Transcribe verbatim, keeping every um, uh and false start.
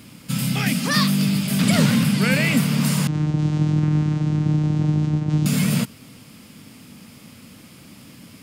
Fight! Ready?